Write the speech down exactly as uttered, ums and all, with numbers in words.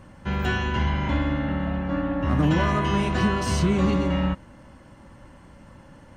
I don't wanna make you see